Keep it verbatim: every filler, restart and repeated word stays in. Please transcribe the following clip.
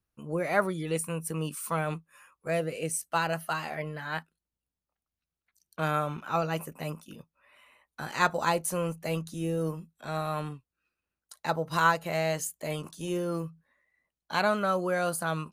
wherever you're listening to me from, whether it's Spotify or not. Um, I would like to thank you. Uh, Apple iTunes, thank you. Um, Apple Podcasts, thank you. I don't know where else I'm